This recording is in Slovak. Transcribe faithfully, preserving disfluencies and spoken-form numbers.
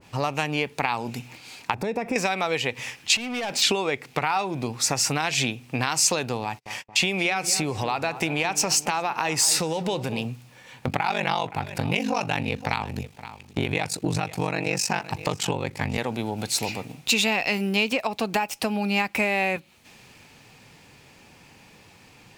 hľadanie pravdy. A to je také zaujímavé, že čím viac človek pravdu sa snaží nasledovať, čím viac ju hľadá, tým viac sa stáva aj slobodným. Práve naopak, to nehľadanie pravdy je viac uzatvorenie sa a to človeka nerobí vôbec slobodným. Čiže nejde o to dať tomu nejaké